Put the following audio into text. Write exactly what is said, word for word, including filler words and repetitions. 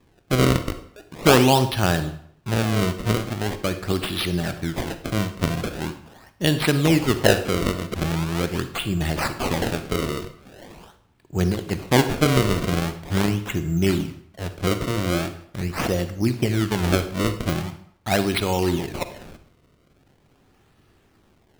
For a long time, worked by coaches and athletes, and it's a major factor in whether a team has success. When the folks came to me and said, we can even help you, I was all ears.